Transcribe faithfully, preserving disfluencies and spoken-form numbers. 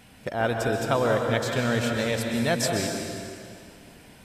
Added to the Telerik Next Generation A S P NetSuite,